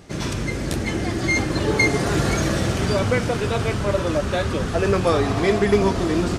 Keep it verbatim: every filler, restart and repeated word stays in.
ಅಂಬೇಡ್ಕರ್ ದಿನ ಕಟ್ ಮಾಡೋದಲ್ಲ ಸ್ಟ್ಯಾಚು ಅಲ್ಲಿ ನಮ್ಮ ಮೇನ್ ಬಿಲ್ಡಿಂಗ್ ಹೋಗ್ತದೆ.